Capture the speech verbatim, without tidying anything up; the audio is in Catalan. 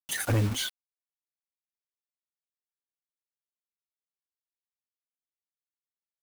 diferents